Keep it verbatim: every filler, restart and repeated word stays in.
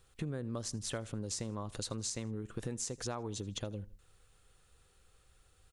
Two men mustn't start from the same office on the same route within six hours of each other.